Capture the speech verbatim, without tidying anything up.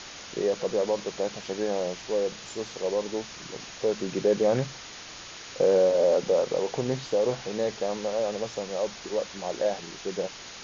هي الطبيعة برضه بتاعتها شبيهة شوية بسويسرا برضه في منطقة الجبال يعني. آه، ب- ب- بكون نفسي أروح هناك يعني يعني مثلا أقضي وقت مع الأهل وكده.